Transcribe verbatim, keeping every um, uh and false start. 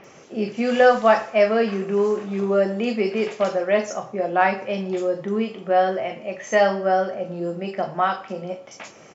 If you love whatever you do, you will live with it for the rest of your life and you will do it well and excel well and you will make a mark in it.